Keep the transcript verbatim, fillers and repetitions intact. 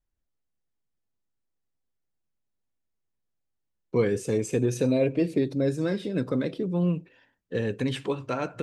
Pô, esse aí seria o cenário perfeito, mas imagina, como é que vão é, transportar